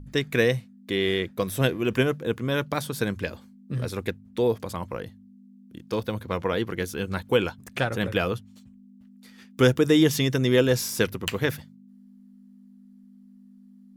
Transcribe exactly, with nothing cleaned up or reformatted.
gente cree que cuando son, el, primer, el primer paso es ser empleado. Uh-huh. Es lo que todos pasamos por ahí. Y todos tenemos que pasar por ahí porque es, es una escuela, claro, ser claro. empleados. Pero después de ahí el siguiente nivel es ser tu propio jefe.